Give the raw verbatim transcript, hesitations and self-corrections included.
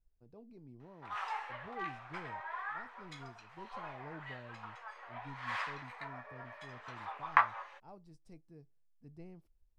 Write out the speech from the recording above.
But don't get me wrong, the boy is good. My thing is, if they're trying to lowball you and give you thirty-three, thirty-four, thirty-five, I'll just take the, the damn